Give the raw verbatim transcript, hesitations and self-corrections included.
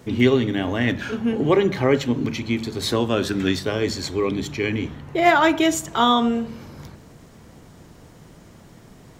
healing in our land. Mm-hmm. What encouragement would you give to the Salvos in these days as we're on this journey? Yeah, I guess um,